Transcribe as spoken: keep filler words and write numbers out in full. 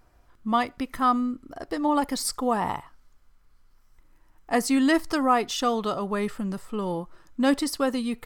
might become a bit more like a square. As you lift the right shoulder away from the floor, notice whether you